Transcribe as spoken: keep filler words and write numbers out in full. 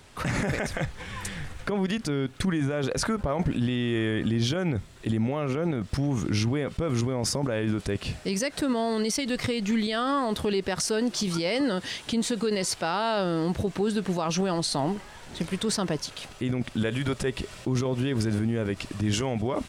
quoi, en fait. Quand vous dites euh, tous les âges, est-ce que par exemple les, les jeunes et les moins jeunes peuvent jouer, peuvent jouer ensemble à la ludothèque ? Exactement, on essaye de créer du lien entre les personnes qui viennent, qui ne se connaissent pas, euh, on propose de pouvoir jouer ensemble. C'est plutôt sympathique. Et donc la ludothèque, aujourd'hui, vous êtes venu avec des jeux en bois.